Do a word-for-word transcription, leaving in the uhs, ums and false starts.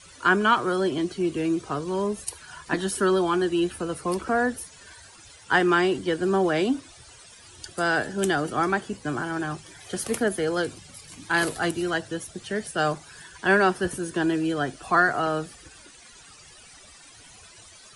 I'm not really into doing puzzles. I just really wanted these for the phone cards. I might give them away, but who knows? Or I might keep them. I don't know. Just because they look, I, I do like this picture. So I don't know if this is going to be like part of